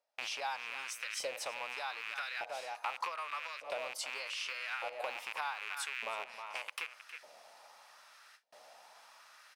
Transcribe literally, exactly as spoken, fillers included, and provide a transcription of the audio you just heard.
dieci anni, mister, senza un mondiale l'Italia ancora una volta non si riesce a qualificare, insomma, eh, che